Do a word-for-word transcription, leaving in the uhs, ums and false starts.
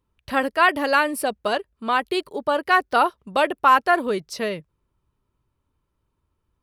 ठढ़का ढलानसब पर माटिक ऊपरका तह बड्ड पातर होइत छै।